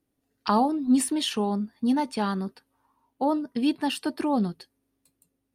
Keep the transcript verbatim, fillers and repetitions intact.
А он не смешон, не натянут, он, видно, что тронут.